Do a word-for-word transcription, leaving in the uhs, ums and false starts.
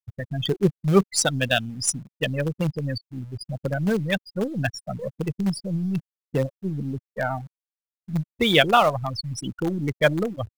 jag kanske är uppvuxen med den musiken. Jag vet inte om jag skulle lyssna på den nu, men jag tror nästan det. För det finns så mycket olika delar av hans musik och olika låtar